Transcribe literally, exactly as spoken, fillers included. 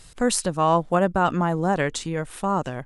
First of all, what about my letter to your father?